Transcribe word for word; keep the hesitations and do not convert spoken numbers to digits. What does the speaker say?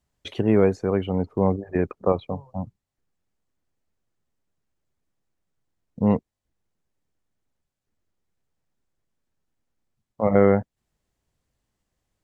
Kiri, ouais, c'est vrai que j'en ai souvent vu des préparations. Ouais. Mm. Ouais, ouais.